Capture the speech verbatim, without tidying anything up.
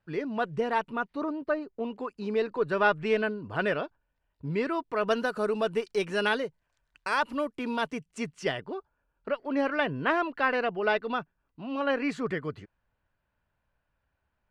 ले मध्यरातमा तुरुन्तै उनको इमेलको जवाब दिएनन् भनेर मेरो प्रबन्धकहरूमध्ये एकजनाले आफ्नो टिममाथि चिच्याएको र उनीहरूलाई नाम काढेर बोलाएकोमा मलाई रिस उठेको थियो।